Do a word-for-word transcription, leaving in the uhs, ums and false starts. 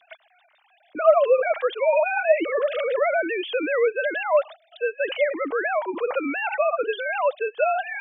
Not all the mappers go away. You're gonna do some there was an analysis. I can't remember now, but the map of this analysis, uh,